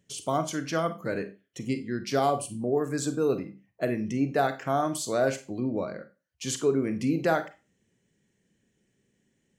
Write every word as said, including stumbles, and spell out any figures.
Sponsored job credit to get your jobs more visibility at Indeed.com slash Blue Wire. Just go to Indeed dot com.